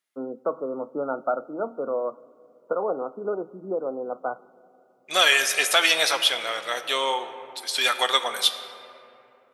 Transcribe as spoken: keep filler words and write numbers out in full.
un toque de emoción al partido, pero, pero bueno, así lo decidieron en La Paz. No, es, está bien esa opción, la verdad, yo estoy de acuerdo con eso.